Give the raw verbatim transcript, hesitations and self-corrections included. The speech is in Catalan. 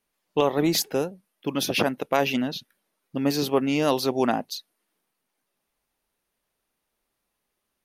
La revista, d'unes seixanta pàgines, només es venia als abonats.